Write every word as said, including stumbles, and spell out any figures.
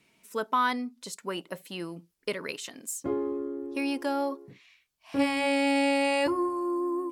flip on, just wait a few iterations. Here you go. Hey, ooh.